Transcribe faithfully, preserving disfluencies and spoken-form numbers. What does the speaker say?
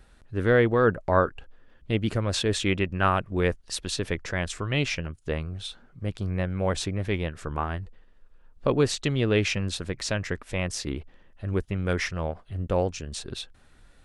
The very word art may become associated not with specific transformation of things, making them more significant for mind, but with stimulations of eccentric fancy and with emotional indulgences.